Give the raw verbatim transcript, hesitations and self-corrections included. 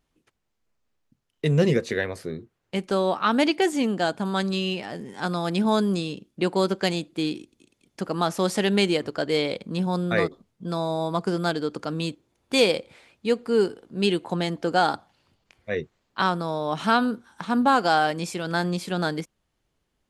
え、何が違います？えっと、アメリカ人がたまに、あ、あの、日本に旅行とかに行って、とか、まあ、ソーシャルメディアとかで、日本の、はい。のマクドナルドとか見て、よく見るコメントが、はい。あの、ハン、ハンバーガーにしろ何にしろなんです。